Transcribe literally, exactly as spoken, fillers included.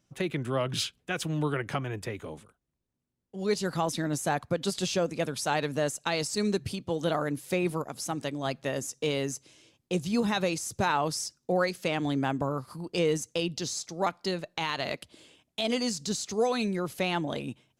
taking drugs, that's when we're going to come in and take over. We'll get to your calls here in a sec, but just to show the other side of this, I assume the people that are in favor of something like this is if you have a spouse or a family member who is a destructive addict and it is destroying your family